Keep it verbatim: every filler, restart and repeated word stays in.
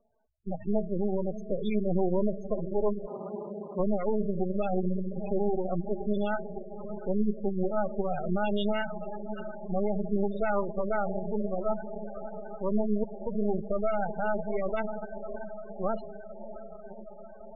نحمده ونستعينه ونستغفره ونعوذ بالله من شرور أنفسنا ومن سيئات أعمالنا من يهده الله فلا مضل له ومن يضلل فلا هادي له